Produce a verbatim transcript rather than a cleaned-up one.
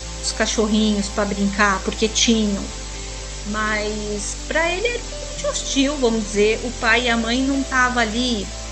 os cachorrinhos para brincar, porque tinham. Mas para ele era muito hostil, vamos dizer. O pai e a mãe não estavam ali